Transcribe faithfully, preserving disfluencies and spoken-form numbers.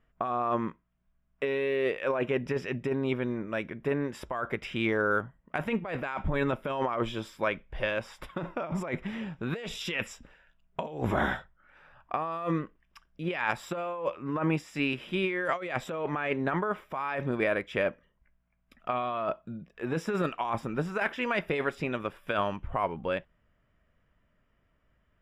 Um, it, like, it just, it didn't even, like, it didn't spark a tear. I think by that point in the film, I was just, like, pissed. I was like, this shit's over. Um, yeah, so let me see here. Oh, yeah, so my number five movie addict chip. Uh, this is an awesome, this is actually my favorite scene of the film, probably.